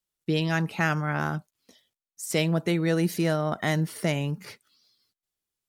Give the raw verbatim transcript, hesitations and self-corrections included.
being on camera, saying what they really feel and think,